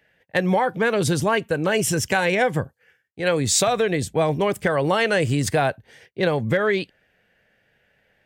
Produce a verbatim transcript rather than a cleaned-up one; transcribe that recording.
And Mark Meadows is like the nicest guy ever. You know, he's Southern. He's, well, North Carolina. He's got, you know, very